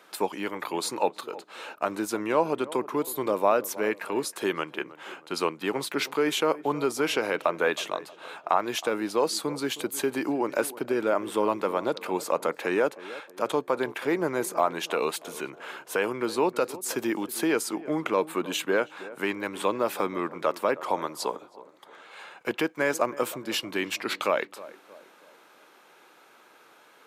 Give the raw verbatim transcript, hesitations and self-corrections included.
vor ihren großen Auftritt. An diesem Jahr hat dort kurz nun der Wahl zwei große Themen gehen. Die Sondierungsgespräche und die Sicherheit an Deutschland. Ähnlich wie sonst haben sich die C D U und S P D am Saarland aber nicht groß attackiert. Das hat bei den Grünen ist ähnlich der ausgesehen. Sie haben gesagt, dass die C D U C S U unglaubwürdig wäre, wegen dem Sondervermögen das weit kommen soll. Es gibt nächst am öffentlichen Dienst Streit.